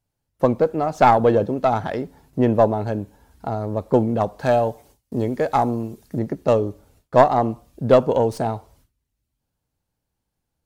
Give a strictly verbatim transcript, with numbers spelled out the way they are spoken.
phân tích nó sao. Bây giờ chúng ta hãy nhìn vào màn hình à, và cùng đọc theo những cái âm, những cái từ có âm double O sound.